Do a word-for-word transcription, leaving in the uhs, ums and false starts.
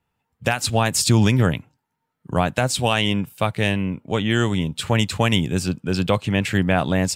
That's why it's still lingering, right? That's why in fucking, what year are we in? twenty twenty, there's a there's a documentary about Lance